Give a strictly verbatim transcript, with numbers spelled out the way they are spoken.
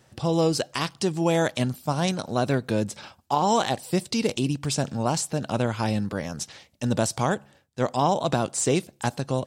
polos, activewear, and fine leather goods, all at fifty to eighty percent less than other high-end brands. And the best part? They're all about safe, ethical,